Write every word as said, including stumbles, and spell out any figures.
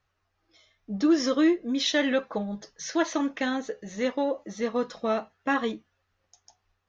douze rue Michel Lecomte, soixante-quinze, zéro zéro trois, Paris